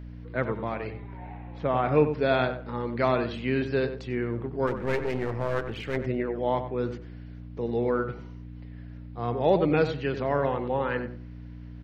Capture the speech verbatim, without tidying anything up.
everybody. So I hope that um, God has used it to work greatly in your heart, to strengthen your walk with the Lord. Um, all the messages are online.